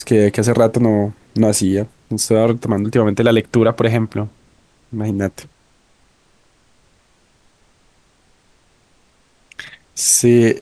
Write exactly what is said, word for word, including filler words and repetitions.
que, que hace rato no, no hacía. Estaba retomando últimamente la lectura, por ejemplo. Imagínate. Sí,